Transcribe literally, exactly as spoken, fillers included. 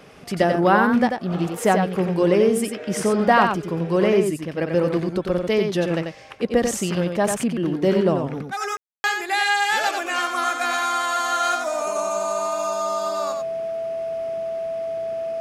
da Ruanda, i miliziani congolesi, i soldati congolesi che avrebbero dovuto proteggerle e persino i caschi blu dell'ONU.